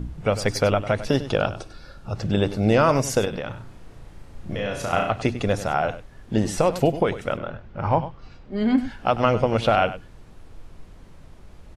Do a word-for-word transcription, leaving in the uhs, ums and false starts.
bra sexuella praktiker, att, att det blir lite nyanser i det. Med så här, artikeln är så här: Lisa har två pojkvänner. Jaha. Mm. Att man kommer så här: